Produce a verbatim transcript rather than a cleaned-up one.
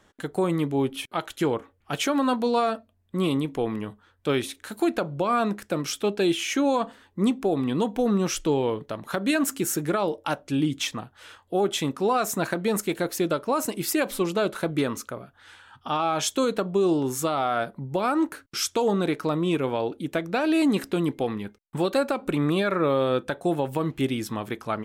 какой-нибудь актер. О чем она была? Не, не помню. То есть какой-то банк, там что-то еще, не помню. Но помню, что там Хабенский сыграл отлично. Очень классно. Хабенский, как всегда, классно. И все обсуждают Хабенского. А что это был за банк, что он рекламировал и так далее, никто не помнит. Вот это пример такого вампиризма в рекламе.